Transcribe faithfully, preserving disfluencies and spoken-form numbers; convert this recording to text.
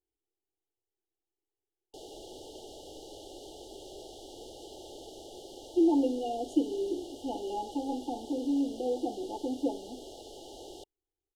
Nhưng mà mình chỉ phải làm trong văn phòng thôi, nhưng mình đâu cần ra công trường nữa.